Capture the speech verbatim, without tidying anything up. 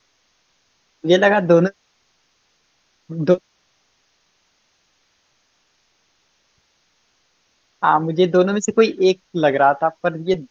मुझे लगा दोनों दो, हाँ मुझे दोनों में से कोई एक लग रहा था, पर ये